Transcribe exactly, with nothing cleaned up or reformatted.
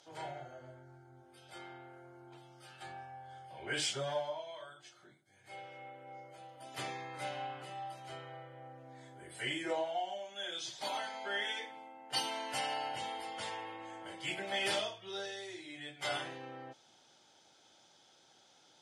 It starts creeping. They feed on this heartbreak and keeping me up late at night.